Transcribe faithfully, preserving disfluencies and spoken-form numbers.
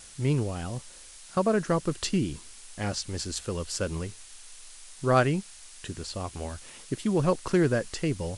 "Meanwhile, how about a drop of tea?" asked Missus Phillips suddenly. "Roddy," to the sophomore, "if you will help clear that table,